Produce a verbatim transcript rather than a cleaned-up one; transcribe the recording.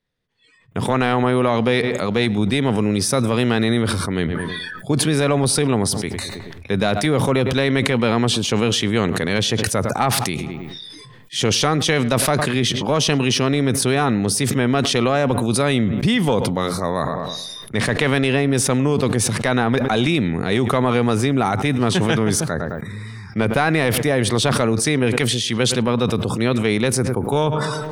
נכון, היום היו לו הרבה, הרבה עיבודים, אבל הוא ניסה דברים מעניינים וחכמים. חוץ מזה לא מוסרים לו מספיק. לדעתי הוא יכול להיות פליימקר ברמה של שובר שוויון, כנראה שקצת עפתי. שושנצ'ב דפק רושם ראשוני מצוין, מוסיף ממד שלא היה בקבוצה עם פיבוט ברחבה. נחכה ונראה אם יסמנו אותו כשחקן אלים, היו כמה רמזים לעתיד מהשופט במשחק. נתניה הפתיעה עם שלושה חלוצים, הרכב ששיבש לברדה את התוכניות ואילץ את פוקו